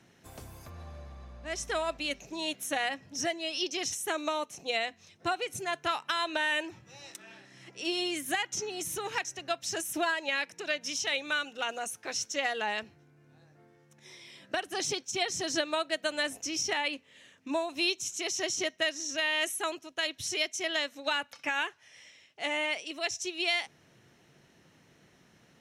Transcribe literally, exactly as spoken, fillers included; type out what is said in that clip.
Weź tą obietnicę, że nie idziesz samotnie. Powiedz na to amen. I zacznij słuchać tego przesłania, które dzisiaj mam dla nas w Kościele. Bardzo się cieszę, że mogę do nas dzisiaj mówić. Cieszę się też, że są tutaj przyjaciele Władka. E, I właściwie